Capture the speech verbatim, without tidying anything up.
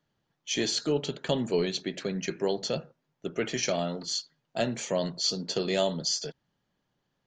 She escorted convoys between Gibraltar, the British Isles, and France until the armistice.